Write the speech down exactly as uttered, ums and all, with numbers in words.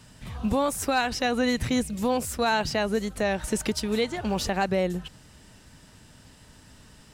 Bonsoir chères auditrices, bonsoir chers auditeurs. C'est ce que tu voulais dire mon cher Abel?